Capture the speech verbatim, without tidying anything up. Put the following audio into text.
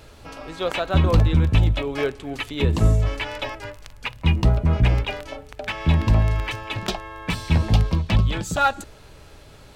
It's just that I don't deal with people who wear two-faced. You sat.